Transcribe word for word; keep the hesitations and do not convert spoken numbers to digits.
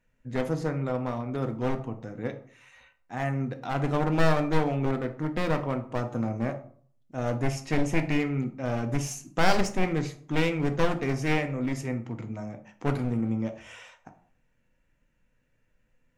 Jefferson லாமா வந்து ஒரு கோல் போட்டார். அண்ட் அதுக்கப்புறமா வந்து உங்களோட ட்விட்டர் அக்கௌண்ட் பார்த்தேன் நான். This Chelsea team this palace team is playing without எசே and ஒலிசேன்னு போட்டிருந்தாங்க போட்டிருந்தீங்க நீங்கள்.